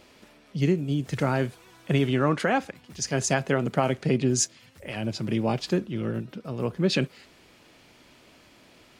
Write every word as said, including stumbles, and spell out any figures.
you didn't need to drive any of your own traffic. You just kind of sat there on the product pages, and if somebody watched it, you earned a little commission.